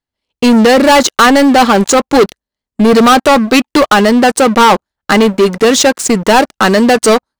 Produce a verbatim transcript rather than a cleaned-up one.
इंदरराज आनंद हांचो पूत, निर्मातो बिट्टू आनंदाचो भाव आनी दिग्दर्शक सिद्धार्थ आनंदाचो